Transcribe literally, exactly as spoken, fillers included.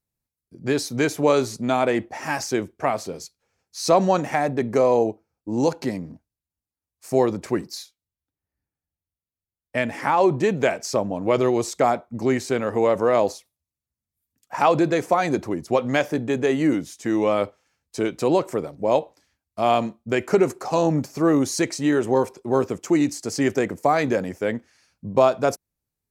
This, this was not a passive process. Someone had to go looking for the tweets. And how did that someone, whether it was Scott Gleason or whoever else, how did they find the tweets? What method did they use to uh, to, to look for them? Well, um, they could have combed through six years worth, worth of tweets to see if they could find anything, but that's